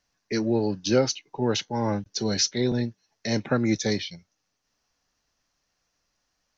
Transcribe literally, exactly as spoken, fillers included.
it will just correspond to a scaling and permutation.